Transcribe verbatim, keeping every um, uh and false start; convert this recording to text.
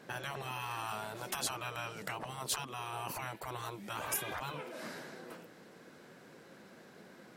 اليوم نتجه على الكابون. ان شاء الله خويا نكون عند حسن الظن.